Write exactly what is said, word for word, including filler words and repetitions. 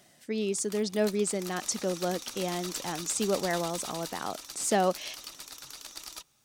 free, so there's no reason not to go look and um, see what Werewell is all about. So